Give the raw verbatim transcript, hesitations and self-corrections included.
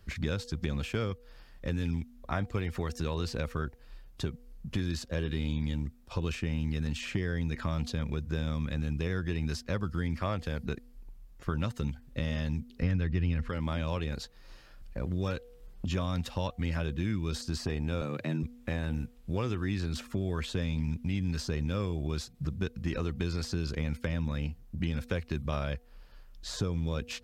guest to be on the show. And then I'm putting forth all this effort to do this editing and publishing and then sharing the content with them. And then they're getting this evergreen content that for nothing. And, and they're getting it in front of my audience. What John taught me how to do was to say no. And, and one of the reasons for saying, needing to say no was the, the other businesses and family being affected by so much